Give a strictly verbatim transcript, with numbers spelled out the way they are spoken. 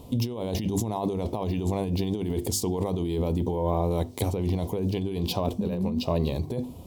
aveva citofonato, in realtà aveva citofonato i genitori perché sto Corrado viveva tipo a casa vicino a quella dei genitori, non c'aveva il telefono, non c'aveva niente,